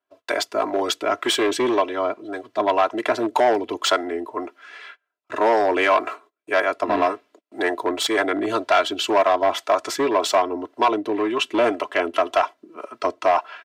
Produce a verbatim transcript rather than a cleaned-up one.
ja muista. Ja kysyin silloin jo niin kuin, tavallaan, että mikä sen koulutuksen niin kuin, rooli on. Ja, ja tavallaan mm. niin kuin, siihen en ihan täysin suoraan vastausta silloin saanut, mutta mä olin tullut just lentokentältä tota,